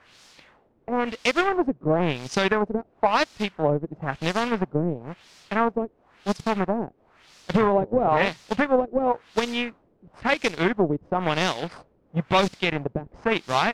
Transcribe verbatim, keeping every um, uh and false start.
And everyone was agreeing. So there was about five people over at this house, and everyone was agreeing. And I was like, what's the problem with that? And people were like, well, yeah. well, people were like, well, when you take an Uber with someone else, you both get in the back seat, right?